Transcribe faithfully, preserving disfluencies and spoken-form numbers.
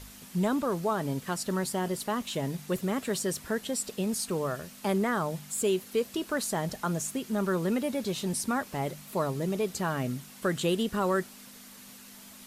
Number one in customer satisfaction with mattresses purchased in-store. And now, save fifty percent on the Sleep Number limited edition smart bed for a limited time. For J D Power